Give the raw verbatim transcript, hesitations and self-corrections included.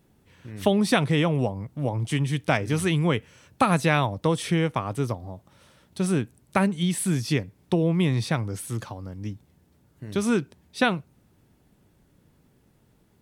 风向可以用网网军去带，就是因为大家哦都缺乏这种哦，就是单一事件多面向的思考能力，嗯、就是像